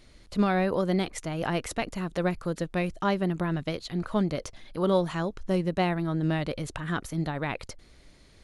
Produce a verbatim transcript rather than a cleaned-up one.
Tomorrow or the next day, I expect to have the records of both Ivan Abramovich and Condit. It will all help, though the bearing on the murder is perhaps indirect.